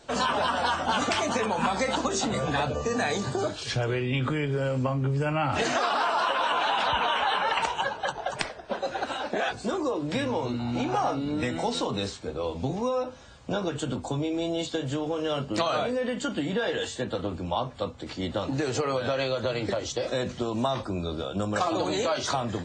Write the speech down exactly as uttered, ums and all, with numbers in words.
負けても負け投手になってない。喋りにくい番組だな。なんかでも今でこそですけど、僕がなんかちょっと小耳にした情報にあると、何気でちょっとイライラしてた時もあったって聞いたんで。でそれは誰が誰に対して？えっとマー君が野村監督に対して。監督